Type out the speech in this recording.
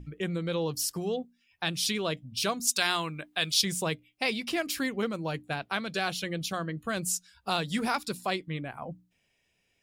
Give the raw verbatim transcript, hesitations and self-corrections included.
in the middle of school. And she, like, jumps down and she's like, hey, you can't treat women like that. I'm a dashing and charming prince. Uh, you have to fight me now.